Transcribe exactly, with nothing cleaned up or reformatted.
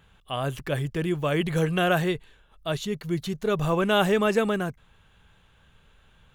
आज काहीतरी वाईट घडणार आहे अशी एक विचित्र भावना आहे माझ्या मनात.